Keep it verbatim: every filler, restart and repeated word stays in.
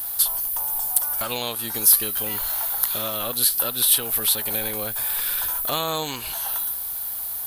I don't know if you can skip them. Uh, I'll just I'll just chill for a second anyway. Um,